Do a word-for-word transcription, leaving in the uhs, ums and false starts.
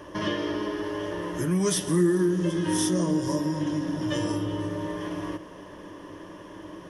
and whispers of song.